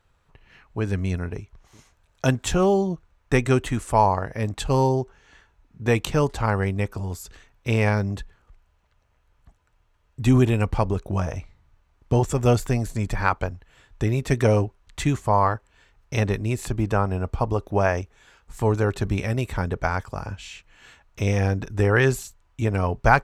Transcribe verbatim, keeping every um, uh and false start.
with immunity. Until they go too far, until they kill Tyre Nichols and do it in a public way. Both of those things need to happen. They need to go too far, and it needs to be done in a public way for there to be any kind of backlash. And there is, you know, back